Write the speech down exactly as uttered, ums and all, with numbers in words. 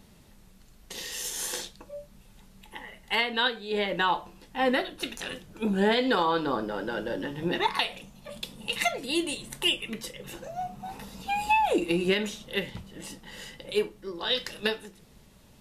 Eh no, yeah, no. Eh no, no, no, no, no, no, no. خليني يمشي like